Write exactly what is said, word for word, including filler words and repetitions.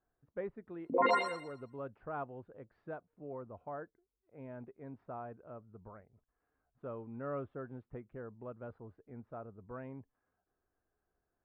It's basically anywhere where the blood travels except for the heart and inside of the brain. So neurosurgeons take care of blood vessels inside of the brain.